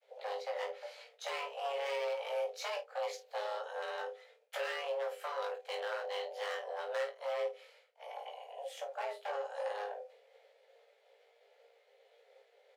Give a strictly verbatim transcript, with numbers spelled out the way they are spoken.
Cioè, eh, c'è questo uh, traino forte, no, del giallo, ma eh, eh, su questo uh,